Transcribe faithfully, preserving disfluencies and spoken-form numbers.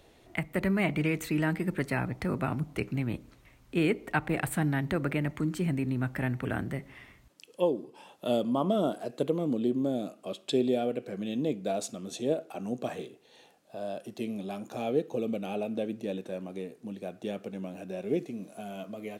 ඇත්තටම ඇඩිලේඩ් ශ්‍රී ලාංකික ප්‍රජාවට ඔබ අමුත්තෙක් නෙමෙයි. ඒත් අපේ අසන්නන්ට ඔබ ගැන පුංචි හැඳින්වීමක් කරන්න පුළුවන්ද? ඔව්. මම ඇත්තටම මුලින්ම ඔස්ට්‍රේලියාවට පැමිණෙන්නේ එක්දාස් නවසිය අනූපහේ. ඉතින් ලංකාවේ කොළඹ නාලන්දා විද්‍යාලයේ තමයි මගේ මූලික අධ්‍යාපනය මම හැදෑරුවේ. ඉතින් මගේ